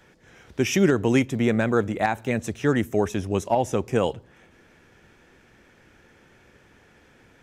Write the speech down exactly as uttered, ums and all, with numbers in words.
The shooter, believed to be a member of the Afghan security forces, was also killed.